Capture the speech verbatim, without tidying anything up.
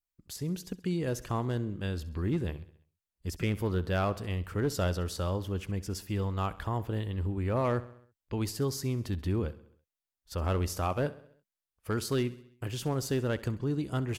seems to be as common as breathing. It's painful to doubt and criticize ourselves, which makes us feel not confident in who we are, but we still seem to do it. So how do we stop it? Firstly, I just want to say that I completely understand